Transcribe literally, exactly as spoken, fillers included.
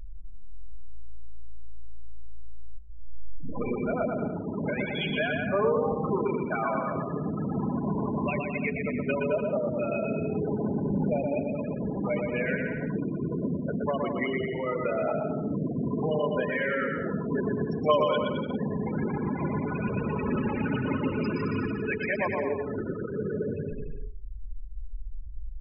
Gonna keep that whole cooling tower. Like to get some build-up of the seven right there. That's probably where the flow of the air is flowing. The chemicals